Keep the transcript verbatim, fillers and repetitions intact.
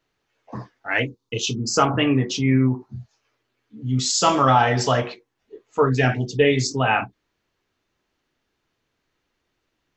right? It should be something that you, you summarize, like, for example, today's lab.